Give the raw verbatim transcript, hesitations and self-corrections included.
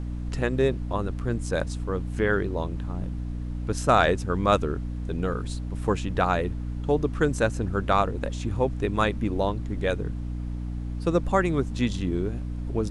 dependent on the princess for a very long time. Besides, her mother, the nurse, before she died, told the princess and her daughter that she hoped they might be long together. So the parting with Jijiu